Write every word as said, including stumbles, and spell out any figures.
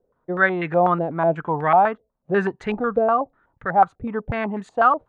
You're ready to go on that magical ride? Visit Tinkerbell? Perhaps Peter Pan himself?